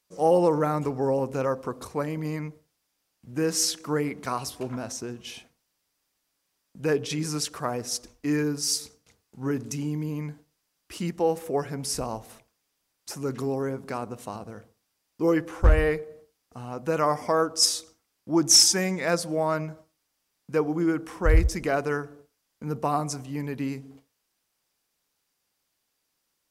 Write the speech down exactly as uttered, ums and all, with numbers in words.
all around the world that are proclaiming this great gospel message that Jesus Christ is redeeming people for himself to the glory of God the Father. Lord, we pray uh, that our hearts would sing as one, that we would pray together in the bonds of unity,